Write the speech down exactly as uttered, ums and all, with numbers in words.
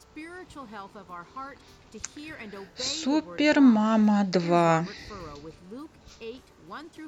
Супер Мама два.